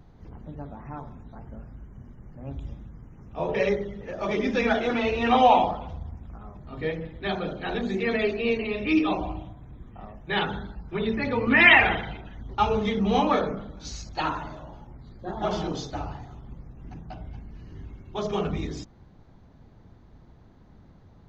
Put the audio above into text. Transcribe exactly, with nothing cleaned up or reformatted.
I think of a house, like a mansion. Okay, okay, you think about M A N R. Oh. Okay, now, but, now this is M A N N E R. Oh. Now, when you think of matter, I will give you one word, style. style. What's your style? What's going to be his